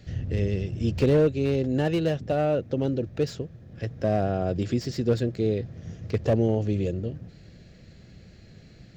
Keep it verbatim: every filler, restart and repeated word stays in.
Eh, y creo que nadie le está tomando el peso a esta difícil situación que, que estamos viviendo.